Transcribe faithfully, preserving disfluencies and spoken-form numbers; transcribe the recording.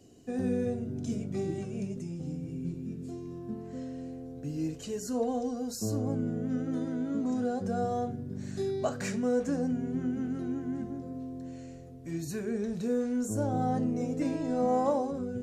Gibi değil, bir kez olsun buradan bakmadın. Üzüldüm zannediyor